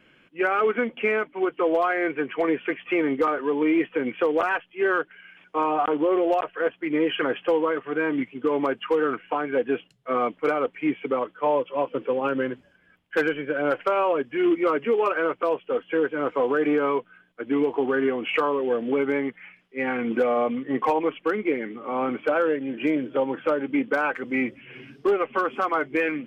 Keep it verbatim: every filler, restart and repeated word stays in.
Yeah, I was in camp with the Lions in twenty sixteen and got released. And so last year, uh, I wrote a lot for S B Nation. I still write for them. You can go on my Twitter and find it. I just uh, put out a piece about college offensive linemen transitioning to N F L. I do, you know, I do a lot of N F L stuff, Sirius N F L radio. I do local radio in Charlotte where I'm living, and um, and calling the spring game on Saturday in Eugene. So I'm excited to be back. It'll be really the first time I've been